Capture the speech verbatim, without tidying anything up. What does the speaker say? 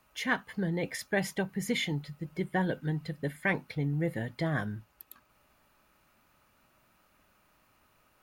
Chapman expressed opposition to the development of the Franklin River Dam.